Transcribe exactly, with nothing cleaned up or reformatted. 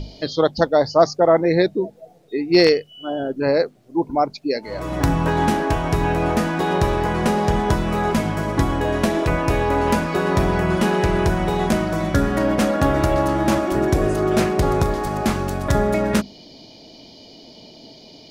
सुरक्षा का एहसास कराने हेतु ये जो है रूट मार्च किया गया।